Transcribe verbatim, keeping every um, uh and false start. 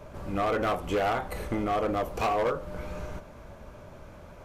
Not enough jack, not enough power.